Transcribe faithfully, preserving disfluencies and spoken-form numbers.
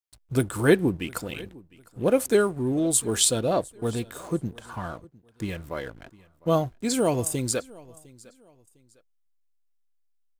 The grid would be clean. What if their rules were set up where they couldn't harm the environment? Well, these are all the things that